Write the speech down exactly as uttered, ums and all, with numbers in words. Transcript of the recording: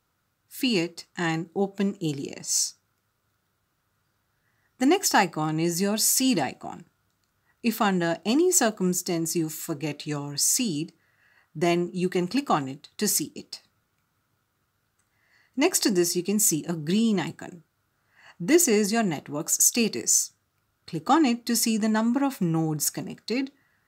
Fiat and OpenAlias. The next icon is your seed icon. If under any circumstance you forget your seed, then you can click on it to see it. Next to this, you can see a green icon. This is your network's status. Click on it to see the number of nodes connected